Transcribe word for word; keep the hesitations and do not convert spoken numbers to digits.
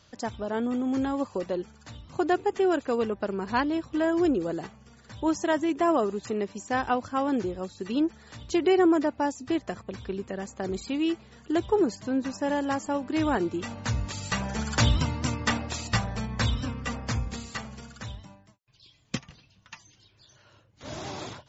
قاچاقبرانو نمونه وښودل، خو د پتې ورکولو پر مهال یې خوله ونیوله. اوس راځئ دا واورو چې نفیسه او خاوند یې غوث الدین چې ډېره موده پاس بیرته خپل کلي ته راستانه شوي له کومو ستونزو سره لاس او ګریوان دي.